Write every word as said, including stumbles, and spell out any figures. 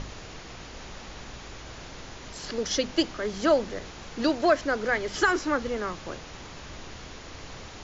Слушай ты, козел, блядь, любовь на грани, сам смотри нахуй.